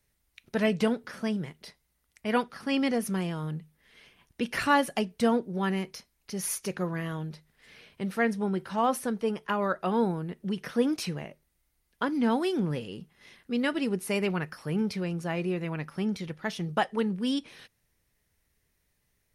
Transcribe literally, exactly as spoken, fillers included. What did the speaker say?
but I don't claim it. I don't claim it as my own because I don't want it to stick around. And friends, when we call something our own, we cling to it unknowingly. I mean, nobody would say they want to cling to anxiety or they want to cling to depression, but when we